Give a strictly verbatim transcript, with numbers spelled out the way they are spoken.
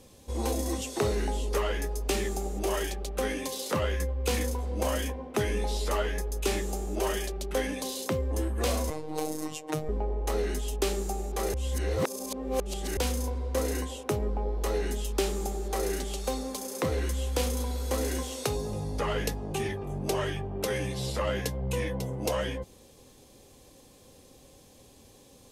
Sidekick, white.